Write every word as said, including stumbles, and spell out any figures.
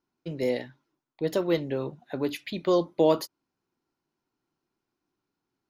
there, with a window at which people bought